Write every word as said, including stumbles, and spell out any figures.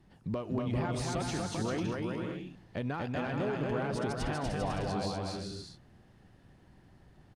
But when but you have, have such a great, great and not, and, not, and I know Nebraska's talent-wise is